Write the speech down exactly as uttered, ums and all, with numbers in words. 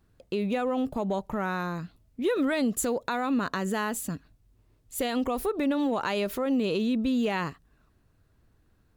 ewiaro nkɔbɔ koraa. Wim rentew arama azasa. Se nkrofo binom wo ayeforo ne eyi bi ya.